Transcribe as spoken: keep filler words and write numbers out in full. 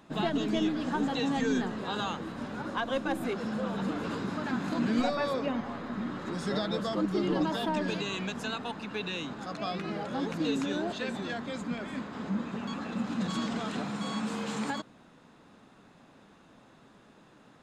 Pas de mille, ouvre tes yeux, voilà. Adré passé. Ça passe bien. Continue le massage. Médecin n'a pas occupé d'œil. Ouvre tes yeux. Chef, il y a quinze neuf.